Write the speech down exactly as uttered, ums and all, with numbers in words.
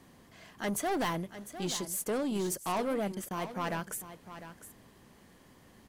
Until then, Until you then, should still use all rodenticide products. products.